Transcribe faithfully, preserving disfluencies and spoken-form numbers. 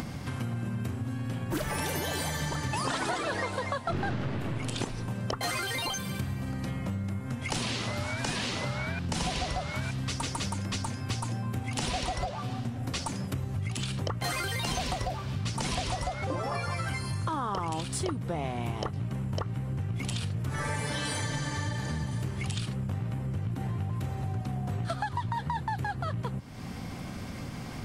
Oh, too bad.